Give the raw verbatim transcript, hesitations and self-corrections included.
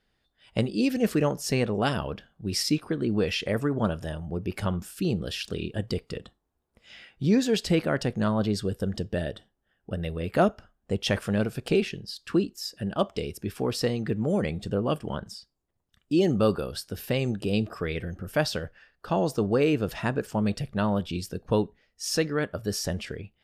And even if we don't say it aloud, we secretly wish every one of them would become fiendishly addicted. Users take our technologies with them to bed. When they wake up, they check for notifications, tweets, and updates before saying good morning to their loved ones. Ian Bogost, the famed game creator and professor, calls the wave of habit-forming technologies the, quote, cigarette of this century,